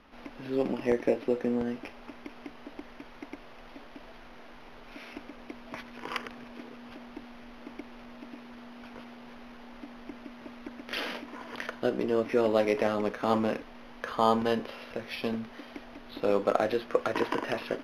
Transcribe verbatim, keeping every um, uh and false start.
This is what my haircut's looking like. Let me know if y'all like it down in the comment comment section. So, but I just put I just attached that